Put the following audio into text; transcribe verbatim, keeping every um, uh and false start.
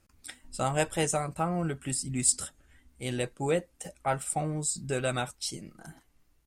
Son représentant le plus illustre est le poète Alphonse de Lamartine.